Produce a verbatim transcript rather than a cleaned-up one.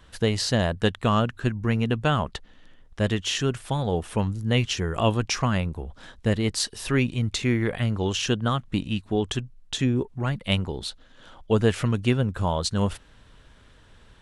They said that God could bring it about, that it should follow from the nature of a triangle, that its three interior angles should not be equal to two right angles, or that from a given cause no